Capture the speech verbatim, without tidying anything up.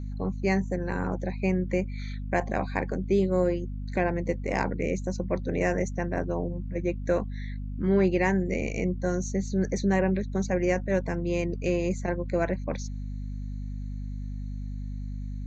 confianza en la otra gente para trabajar contigo y claramente te abre estas oportunidades, te han dado un proyecto muy grande, entonces un- es una gran responsabilidad, pero también eh, es algo que va a reforzar